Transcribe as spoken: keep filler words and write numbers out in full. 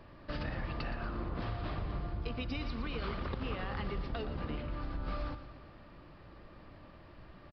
Fairy tale. If it is real, it's here and it's only.